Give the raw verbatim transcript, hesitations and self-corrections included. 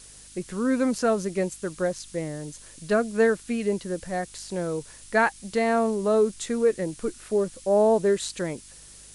They threw themselves against their breastbands, dug their feet into the packed snow, got down low to it, and put forth all their strength.